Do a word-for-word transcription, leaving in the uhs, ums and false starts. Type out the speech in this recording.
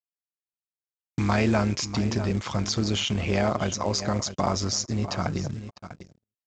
Mailand diente dem französischen Heer als Ausgangsbasis in Italien.